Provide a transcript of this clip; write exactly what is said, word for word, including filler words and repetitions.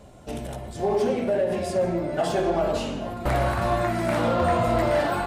Złączyli benefisem naszego Marcina.